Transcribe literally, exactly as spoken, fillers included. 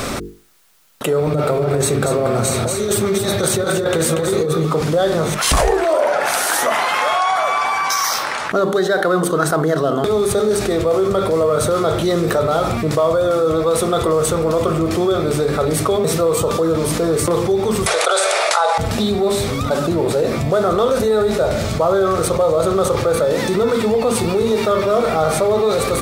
¿Qué onda, cabrones y cabronas? Hoy es un día especial ya que es, es mi cumpleaños. Bueno, pues ya acabemos con esta mierda, ¿no? Quiero decirles que va a haber una colaboración aquí en mi canal. Va a haber, va a ser una colaboración con otro youtuber desde Jalisco. Necesito su apoyo de ustedes. Los pocos ustedes activos, activos, ¿eh? Bueno, no les diré ahorita. Va a haber, va a ser una sorpresa, ¿eh? Si no me equivoco, si muy tardar, a sábado esta